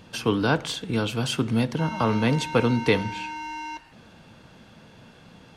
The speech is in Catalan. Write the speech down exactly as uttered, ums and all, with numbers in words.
soldats i els va sotmetre almenys per un temps.